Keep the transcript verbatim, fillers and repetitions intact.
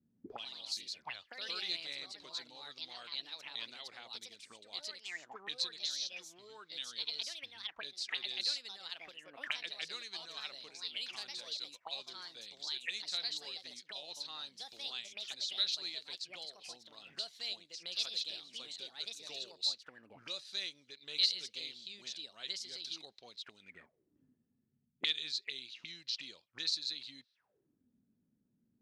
playing all season. Yeah. thirty games puts him over the mark, and that would happen, and that would happen against Milwaukee. It's an extraordinary. It's an extraordinary. I don't even know how to put it in. I don't even know how to put it in context. I don't even know how to put it in the context of other things. Anytime you are the all-time blank, and especially if it's goals, home runs, the thing that makes the game win, right? This is goals. The thing that makes the game win, right? You have to score points to win the game. It is a huge deal. This is a huge.